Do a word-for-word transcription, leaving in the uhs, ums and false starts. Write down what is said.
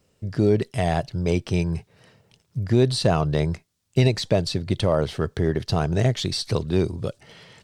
good at making good sounding, inexpensive guitars for a period of time. And they actually still do, but